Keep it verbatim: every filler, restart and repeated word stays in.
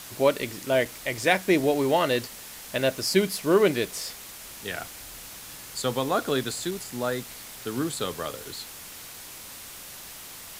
what ex like exactly what we wanted, and that the suits ruined it. Yeah. So, but luckily the suits like the Russo brothers.